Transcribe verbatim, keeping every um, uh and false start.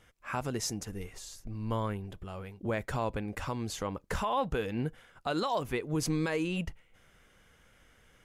Have a listen to this. Mind-blowing. Where carbon comes from. Carbon, a lot of it was made